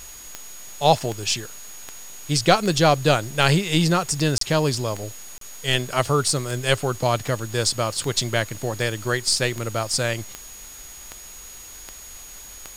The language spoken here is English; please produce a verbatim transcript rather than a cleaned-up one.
awful this year. He's gotten the job done. Now, he, he's not to Dennis Kelly's level, and I've heard some, and F Word Pod covered this about switching back and forth. They had a great statement about saying